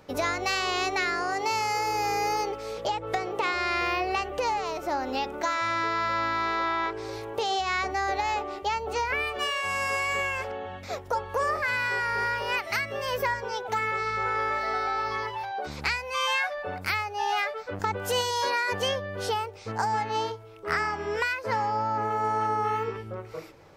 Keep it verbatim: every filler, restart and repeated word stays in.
이전에 나오는 예쁜 탤런트의 소녀가 피아노를 연주하는 고고하얀 언니 소니까 아니야 아니야 거칠어지신 우리 엄마 손